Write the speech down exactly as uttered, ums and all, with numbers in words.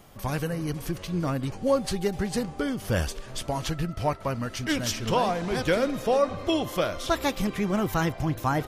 five and A M fifteen ninety once again present Boo Fest, sponsored in part by Merchants it's National. It's time again for Boo Fest. Buckeye Country one oh five point five